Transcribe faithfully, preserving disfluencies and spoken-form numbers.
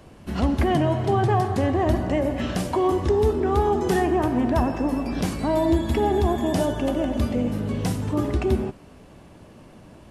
Aunque no pueda tenerte con tu nombre y a mi lado, aunque no deba quererte, porque